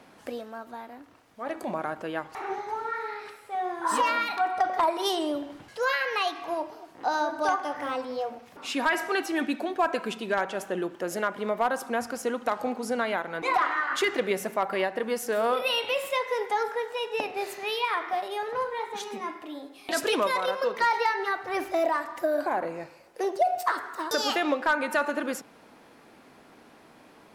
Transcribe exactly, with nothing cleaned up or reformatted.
Primăvară. Oarecum arată ea? Frumoasă! Și are portocaliu. Toamna-i cu uh, portocaliu. Și hai, spuneți-mi un pic, cum poate câștiga această luptă? Zâna primăvară, spuneați că se luptă acum cu zâna iarnă. Da. Ce trebuie să facă ea? Trebuie să... Trebuie să cântăm cântece despre ea, că eu nu vreau să vin la prim. Știi primăvară, tot. Mâncarea mea preferată? Care e? Înghețata. Să putem mânca înghețată trebuie să...